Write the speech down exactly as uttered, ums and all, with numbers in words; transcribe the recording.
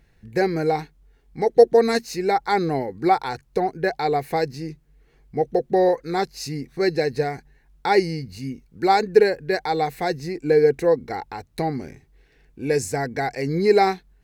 de me la, mɔkpɔkpɔ na tsi la anɔ blaatɔ̃ ɖe alafa dzi, mɔkpɔkpɔ na tsi ƒe dzadza ayi dzi blaadre ɖe alafa dzi le ɣetrɔ ga atɔ̃ me. Le zã ga enyi la,